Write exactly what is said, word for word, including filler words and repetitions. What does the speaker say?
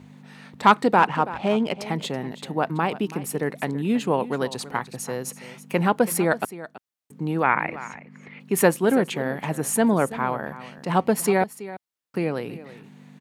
talked about how paying attention to what might be considered unusual religious practices can help us see our own new eyes. He says literature has a similar power to help us see our clearly